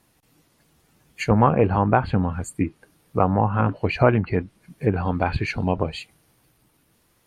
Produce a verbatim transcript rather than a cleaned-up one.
شما الهامبخش ما هستید و ما هم خوشحالیم که الهامبخش شما باشیم.